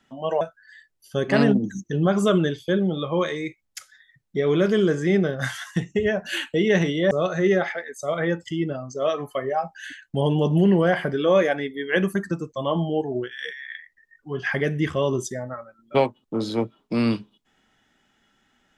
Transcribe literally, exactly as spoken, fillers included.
مروه. فكان الم- امم. المغزى من الفيلم اللي هو ايه، يا ولاد الذين هي هي هي سواء هي ح- سواء هي تخينه او سواء رفيعه، ما هو المضمون واحد، اللي هو يعني بيبعدوا فكره التنمر و... والحاجات دي خالص يعني عن ال... بالظبط بالظبط. امم.